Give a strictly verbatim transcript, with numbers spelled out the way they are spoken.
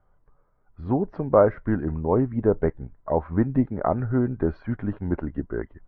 So zum Beispiel im Neuwieder Becken auf windigen Anhöhen des südlichen Mittelgebirge.